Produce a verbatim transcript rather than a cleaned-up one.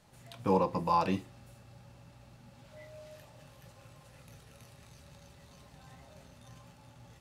build up a body.